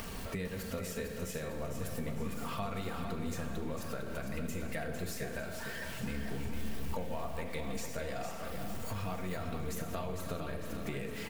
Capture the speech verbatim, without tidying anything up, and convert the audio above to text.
tiedostaa se, että se on varmasti niin kuin harjaantumisen tulosta, että on ensin käyty sitä niin kuin kovaa tekemistä ja harjaantumista taustalle, että